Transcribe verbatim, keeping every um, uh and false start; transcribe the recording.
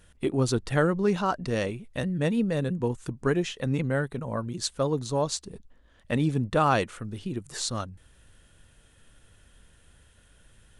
It was a terribly hot day, and many men in both the British and the American armies fell exhausted and even died from the heat of the sun.